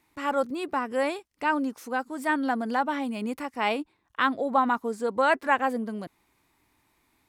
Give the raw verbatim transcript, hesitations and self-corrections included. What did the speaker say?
भारतनि बागै गावनि खुगाखौ जानला मोनला बाहायनायनि थाखाय आं अबामाखौ जोबोद रागा जोंदोंमोन!